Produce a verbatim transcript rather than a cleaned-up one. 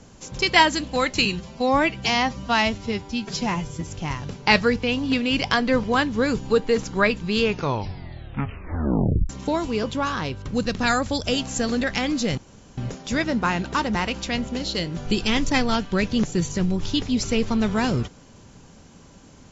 two thousand fourteen Ford F five fifty Chassis Cab. Everything you need under one roof with this great vehicle. Four-wheel drive with a powerful eight-cylinder engine driven by an automatic transmission. The anti-lock braking system will keep you safe on the road.